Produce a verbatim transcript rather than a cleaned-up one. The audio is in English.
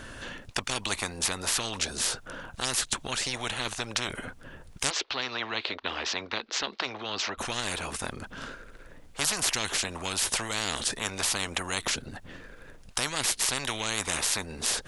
The publicans and the soldiers asked what he would have them do, thus plainly recognizing that something was required of them. His instruction was throughout in the same direction. They must send away their sins